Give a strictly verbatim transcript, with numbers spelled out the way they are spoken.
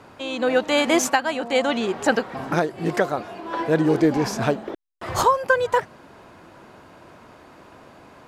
の予定でしたが、予定通りちゃんとはいみっかかんやる予定です。はい。本当にた